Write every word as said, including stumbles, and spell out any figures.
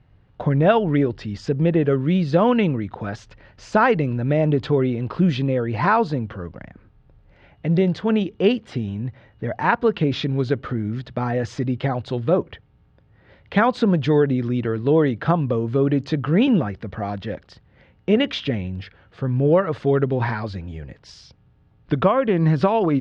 Cornell Realty submitted a rezoning request citing the mandatory inclusionary housing program. And in twenty eighteen, their application was approved by a city council vote. Council Majority Leader Lori Cumbo voted to greenlight the project in exchange for more affordable housing units. The Garden has always